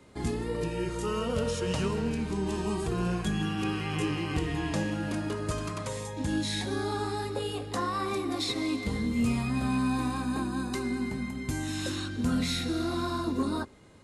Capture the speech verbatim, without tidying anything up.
你何时永不分离？你说你爱那水荡漾，我说我